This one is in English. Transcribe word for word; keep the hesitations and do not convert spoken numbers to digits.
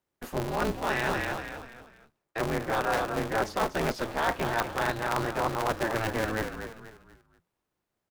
for one plan, and we've got a, we've got something that's attacking that plan now, and they don't know what they're going to do.